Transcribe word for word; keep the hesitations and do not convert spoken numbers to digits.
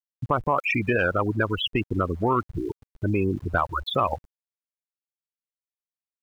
If I thought she did, I would never speak another word to her. I mean, without myself.